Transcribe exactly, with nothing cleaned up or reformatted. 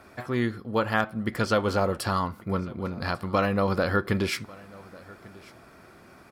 exactly what happened because I was out of town when when it happened, but I know that her condition